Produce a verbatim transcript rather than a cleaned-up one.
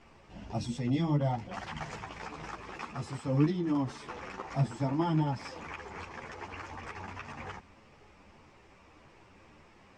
a su señora, a sus sobrinos, a sus hermanas.